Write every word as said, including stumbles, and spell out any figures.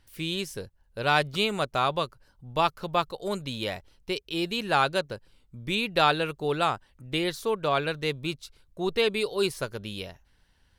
Fees राज्यें मताबक बक्ख-बक्ख होंदी ऐ ते एह्‌दी लागत बीह् डालर कोला डेढ़ सौ डालर दे बिच्च कुतै बी होई सकदी ऐ।